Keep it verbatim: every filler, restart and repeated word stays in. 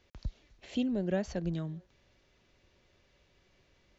фильм игра с огнем